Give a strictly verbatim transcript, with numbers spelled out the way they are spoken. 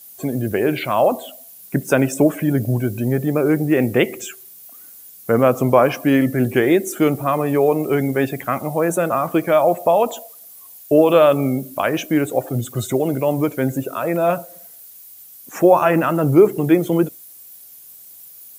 in die Welt schaut, gibt es da nicht so viele gute Dinge, die man irgendwie entdeckt. Wenn man zum Beispiel Bill Gates für ein paar Millionen irgendwelche Krankenhäuser in Afrika aufbaut, oder ein Beispiel, das oft in Diskussionen genommen wird, wenn sich einer vor einen anderen wirft und den somit